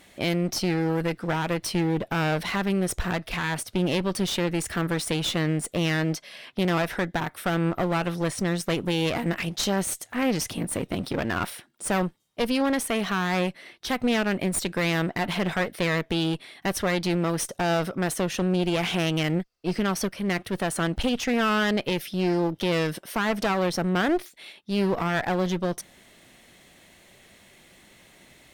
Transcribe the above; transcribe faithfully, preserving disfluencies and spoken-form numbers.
into the gratitude of having this podcast, being able to share these conversations. And, you know, I've heard back from a lot of listeners lately, and I just, I just can't say thank you enough. So if you want to say hi, check me out on Instagram at Head Heart Therapy. That's where I do most of my social media hanging. You can also connect with us on Patreon. If you give five dollars a month, you are eligible to